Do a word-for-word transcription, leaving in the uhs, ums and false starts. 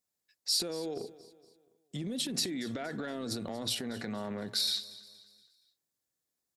So you mentioned too, your background is in Austrian economics.